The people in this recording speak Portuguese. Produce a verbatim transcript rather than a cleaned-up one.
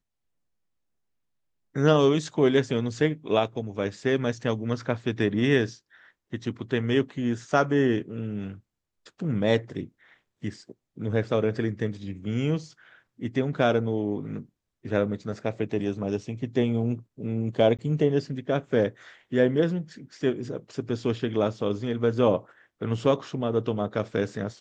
Não, eu escolho assim, eu não sei lá como vai ser, mas tem algumas cafeterias que, tipo, tem meio que, sabe, um, tipo um maître, que s- no restaurante ele entende de vinhos, e tem um cara no, no- geralmente nas cafeterias mais assim, que tem um, um cara que entende assim de café. E aí mesmo que se, se a se a pessoa chegue lá sozinha, ele vai dizer, ó, eu não sou acostumado a tomar café sem açúcar.